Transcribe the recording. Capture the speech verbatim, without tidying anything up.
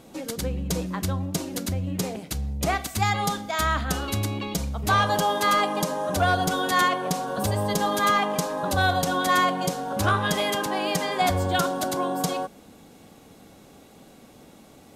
Little baby, I don't need a baby. Let's settle down. My father don't like it, my brother don't like it, my sister don't like it, my mother don't like it. Come on, little baby, let's jump the broomstick.